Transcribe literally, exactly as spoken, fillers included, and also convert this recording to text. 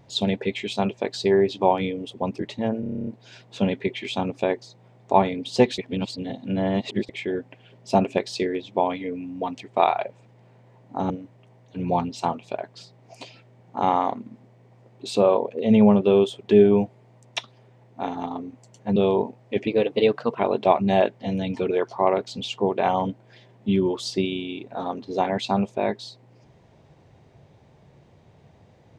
Sony Pictures Sound Effects Series Volumes one through ten, Sony Pictures Sound Effects Volume six, and then Picture Sound Effects Series Volume one through five, um, and one sound effects. Um, so any one of those would do. Um, and so if you go to video copilot dot net and then go to their products and scroll down, you will see um, designer sound effects.